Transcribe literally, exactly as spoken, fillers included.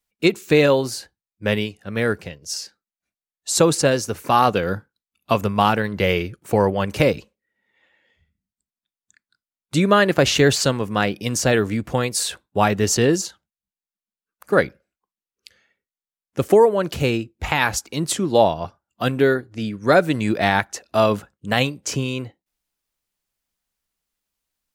It fails many Americans. So says the father of the modern day four oh one k. Do you mind if I share some of my insider viewpoints why this is? Great. The four oh one k passed into law under the Revenue Act of nineteen